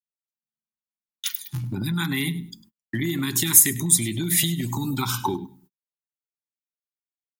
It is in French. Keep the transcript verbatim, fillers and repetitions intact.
La même année, lui et Mathias épousent les deux filles du comte d'Arco.